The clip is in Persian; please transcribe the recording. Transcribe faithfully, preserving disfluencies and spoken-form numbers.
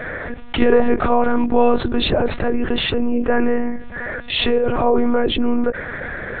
گره کارم باز بشه از طریق شنیدن شعرهای مجنون و